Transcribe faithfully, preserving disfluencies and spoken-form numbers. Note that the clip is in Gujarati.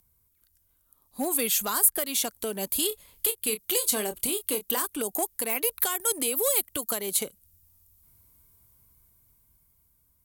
હું વિશ્વાસ કરી શકતો નથી કે કેટલી ઝડપથી કેટલાક લોકો ક્રેડિટ કાર્ડનું દેવું એકઠું કરે છે.